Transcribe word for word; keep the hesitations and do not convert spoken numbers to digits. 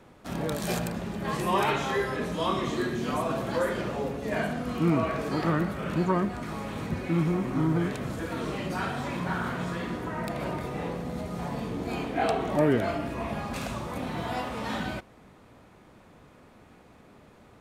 As long as your, as long as your jaw is breakable, yeah. Mm, okay, okay. Mm-hmm, mm-hmm. Oh, yeah.